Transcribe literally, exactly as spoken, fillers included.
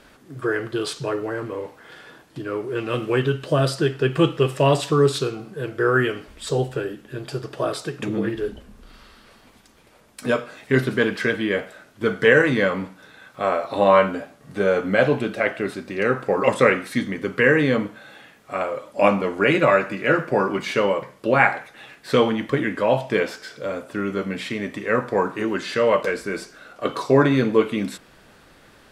gram disc by Wham-O, you know, in unweighted plastic. They put the phosphorus and, and barium sulfate into the plastic to mm-hmm. weight it. Yep. Here's a bit of trivia. The barium uh, on the metal detectors at the airport, oh sorry, excuse me, the barium uh, on the radar at the airport would show up black. So when you put your golf discs uh, through the machine at the airport, it would show up as this accordion looking.